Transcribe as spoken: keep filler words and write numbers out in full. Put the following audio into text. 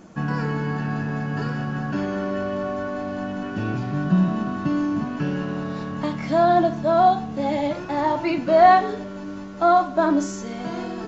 I kinda thought that I'd be better all by myself.